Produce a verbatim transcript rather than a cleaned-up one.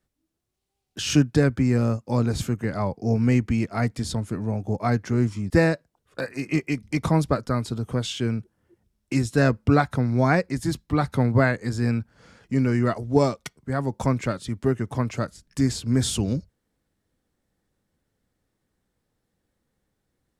should there be a, oh, let's figure it out, or maybe I did something wrong, or I drove you there? It, it, it comes back down to the question, is there black and white? Is this black and white as in, you know, you're at work, we have a contract, you broke a contract, dismissal?